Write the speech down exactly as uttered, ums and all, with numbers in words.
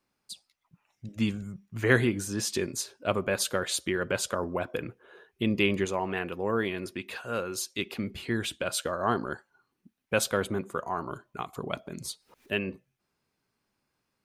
the very existence of a Beskar spear, a Beskar weapon, endangers all Mandalorians because it can pierce Beskar armor. Beskar is meant for armor, not for weapons. And